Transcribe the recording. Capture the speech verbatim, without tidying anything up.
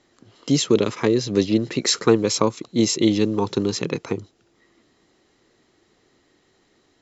these were the highest virgin peaks climbed by Southeast Asian mountaineers at that time